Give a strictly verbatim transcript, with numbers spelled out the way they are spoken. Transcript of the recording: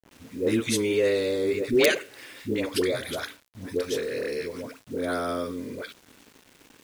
de Luis Miguel y de Pierre, digamos que voy a arreglar. Entonces, bueno, voy a, bueno,